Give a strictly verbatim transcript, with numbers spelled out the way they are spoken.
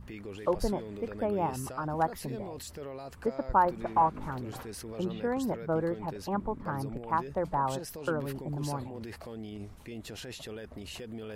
Open at six a m on Election Day. This applies to all counties, ensuring that voters have ample time to cast their ballots early in the morning.